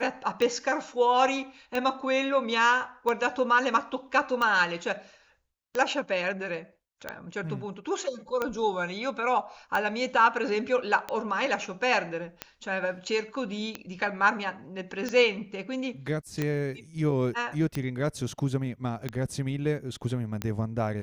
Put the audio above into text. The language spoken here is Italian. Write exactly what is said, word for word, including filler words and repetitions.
a, a pescar fuori, eh, ma quello mi ha guardato male, mi ha toccato male, cioè lascia perdere. Cioè, a un certo Mm. punto tu sei ancora giovane, io però alla mia età, per esempio, la- ormai lascio perdere, cioè cerco di, di calmarmi a- nel presente, quindi Grazie, io, eh, io ti ringrazio, scusami, ma grazie mille, scusami, ma devo andare.